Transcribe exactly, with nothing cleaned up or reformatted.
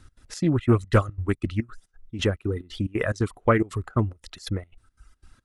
"See what you have done, wicked youth," ejaculated he, as if quite overcome with dismay.